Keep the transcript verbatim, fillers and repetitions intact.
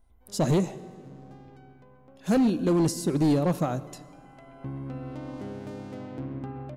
صحيح؟ هل لو أن السعودية رفعت